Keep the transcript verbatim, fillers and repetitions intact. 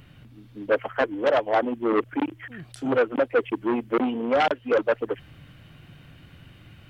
د فقط زر افغاني جوړ کړي څومره ځمکه چې دوی دوی نیاز دي البته د